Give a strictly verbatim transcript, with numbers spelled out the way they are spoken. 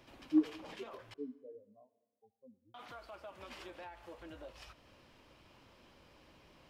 No. I'll trust myself enough to get back up into this.